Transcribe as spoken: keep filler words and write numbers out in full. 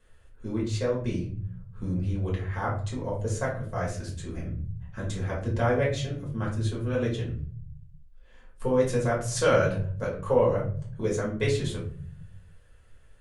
who it shall be, whom he would have to offer sacrifices to him, and to have the direction of matters of religion. For it is absurd that Korah, who is ambitious of